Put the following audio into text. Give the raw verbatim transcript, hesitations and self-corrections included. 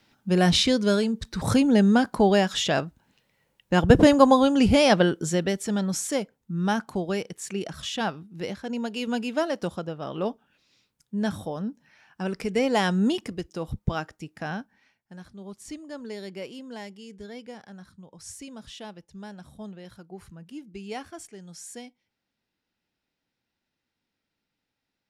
ולהשאיר דברים פתוחים למה קורה עכשיו. והרבה פעמים גם אומרים לי, היי, אבל זה בעצם הנושא, מה קורה אצלי עכשיו, ואיך אני מגיב, מגיבה לתוך הדבר, לא? נכון, אבל כדי להעמיק בתוך פרקטיקה, אנחנו רוצים גם לרגעים להגיד, רגע, אנחנו עושים עכשיו את מה נכון ואיך הגוף מגיב, ביחס לנושא